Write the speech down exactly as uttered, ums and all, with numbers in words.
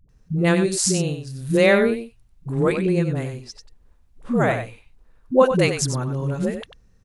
Now you seem very greatly amazed. Pray, what thinks my lord of it?